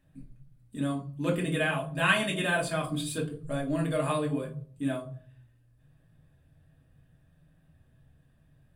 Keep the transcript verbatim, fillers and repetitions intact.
you know, looking to get out, dying to get out of South Mississippi, right? Wanting to go to Hollywood, you know.